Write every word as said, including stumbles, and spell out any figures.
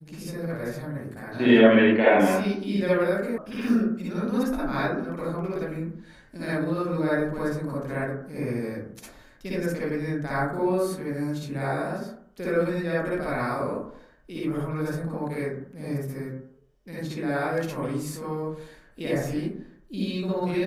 Quisiera ver esa americana. Sí, americana. Sí, y la verdad que y no, no está mal, ¿no? Por ejemplo, también en algunos lugares puedes encontrar eh, tiendas que venden tacos, que venden enchiladas, te lo venden ya preparado y por ejemplo te hacen como que este, enchilada de chorizo y así. Y como que